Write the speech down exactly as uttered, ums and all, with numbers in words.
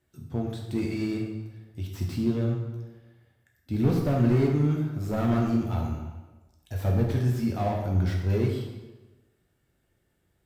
.de, ich zitiere: Die Lust am Leben sah man ihm an. Er vermittelte sie auch im Gespräch.